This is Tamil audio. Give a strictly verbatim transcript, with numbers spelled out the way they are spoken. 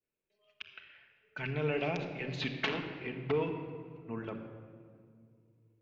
கன்னலடா என்சிற்றூர் என்போ னுள்ளம்.